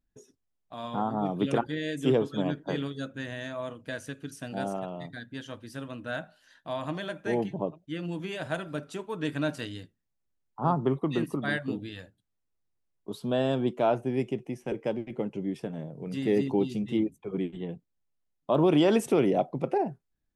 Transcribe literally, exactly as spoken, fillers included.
और हाँ हाँ, वो लड़के जो विक्रांत है उसमें ट्वेल्व में फेल एक्टर। हो जाते हैं और कैसे फिर संघर्ष करके एक हाँ, आईपीएस ऑफिसर बनता है। और हमें लगता है वो कि बहुत। ये मूवी हर बच्चों को देखना चाहिए। वो हाँ बिल्कुल बिल्कुल इंस्पायर्ड बिल्कुल। मूवी है। उसमें विकास दिव्य कीर्ति सर का भी कंट्रीब्यूशन है, जी उनके जी जी कोचिंग जी। की स्टोरी है। और वो रियल स्टोरी है, आपको पता है।